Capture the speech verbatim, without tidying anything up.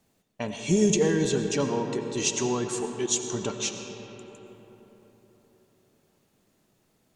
and huge areas of jungle get destroyed for its production.